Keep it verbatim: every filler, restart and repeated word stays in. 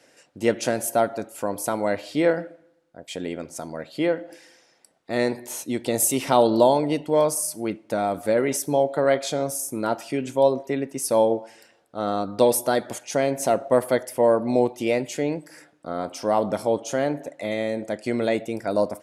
The uptrend started from somewhere here, actually even somewhere here, and you can see how long it was with uh, very small corrections, not huge volatility. So uh, those type of trends are perfect for multi-entering uh, throughout the whole trend and accumulating a lot of